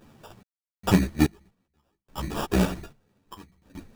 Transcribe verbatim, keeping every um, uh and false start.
Understand?